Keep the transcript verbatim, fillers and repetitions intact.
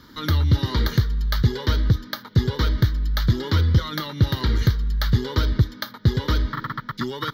You have it, you have it, girl, no mommy. You have it, you have it, you have it.